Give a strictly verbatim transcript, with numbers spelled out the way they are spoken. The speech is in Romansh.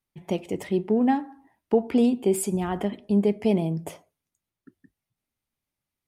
Tec da tribuna, buca pli dessignader indepenent.